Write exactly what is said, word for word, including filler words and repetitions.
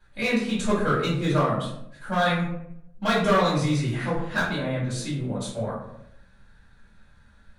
And he took her in his arms, crying, "My darling Zizi, how happy I am to see you once more."